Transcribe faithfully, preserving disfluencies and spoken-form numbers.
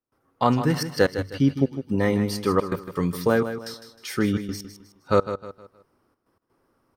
On this day, people with names derived from flowers, trees, herbs,